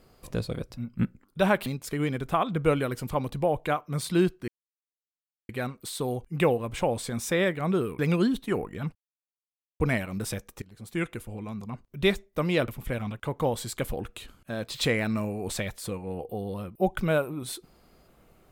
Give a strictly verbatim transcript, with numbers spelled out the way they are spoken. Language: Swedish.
Det är Sovjet. Mm. Det här kan inte ska gå in i detalj, det böljar liksom fram och tillbaka, men slutligen så går Abchazien segrande ur, längre ut Georgien, imponerande sätt till liksom styrkeförhållandena. Detta med hjälp från flera andra kaukasiska folk, eh, tjetjener och setser och, och, och med